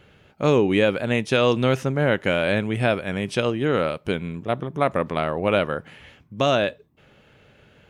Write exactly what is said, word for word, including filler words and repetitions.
oh, we have N H L North America and we have N H L Europe and blah, blah, blah, blah, blah, or whatever. But